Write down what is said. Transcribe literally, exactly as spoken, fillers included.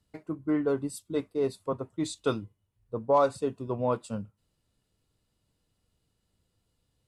"I'd like to build a display case for the crystal," the boy said to the merchant.